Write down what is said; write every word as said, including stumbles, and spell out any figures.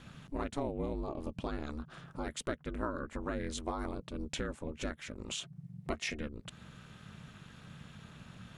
When I told Wilma of the plan, I expected her to raise violent and tearful objections, but she didn't.